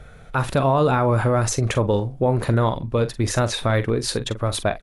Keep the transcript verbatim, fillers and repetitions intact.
After all our harassing trouble, one cannot but be satisfied with such a prospect.